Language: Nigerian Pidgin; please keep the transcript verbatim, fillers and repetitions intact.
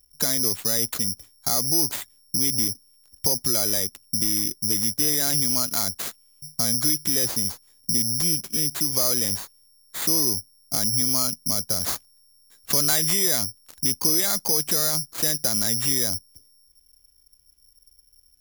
kind of writing. Her books wey dey popular like The Vegetarian Human Heart and Greek Lessons dey dig into violence, sorrow and human matters. For Nigeria, the Korean Cultural Center Nigeria